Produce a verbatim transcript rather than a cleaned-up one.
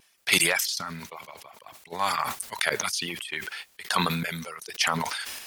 P D Fs and blah, blah, blah, blah, blah. Okay, that's YouTube. Become a member of the channel.